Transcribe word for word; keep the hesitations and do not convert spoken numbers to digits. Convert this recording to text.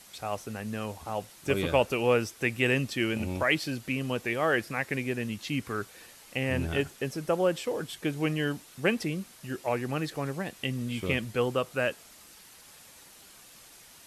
house, and I know how difficult oh, yeah. it was to get into, and mm-hmm. the prices being what they are, it's not going to get any cheaper. And nah. it, it's a double-edged sword, because when you're renting, you're, all your money's going to rent, and you sure. can't build up that